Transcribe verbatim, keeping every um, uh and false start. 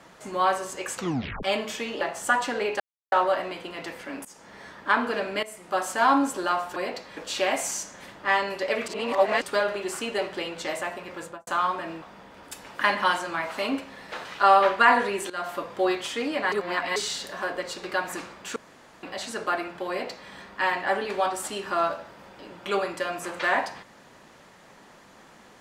Muazz's entry at such a late hour and making a difference. I'm going to miss Bassam's love for it, chess, and every evening at twelve we will see them playing chess. I think it was Bassam and, and Hazem, I think. Uh, Valerie's love for poetry, and I wish her that she becomes a true, she's a budding poet, and I really want to see her glow in terms of that.